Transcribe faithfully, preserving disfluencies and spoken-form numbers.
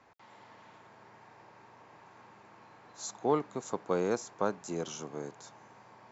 сколько фпс поддерживает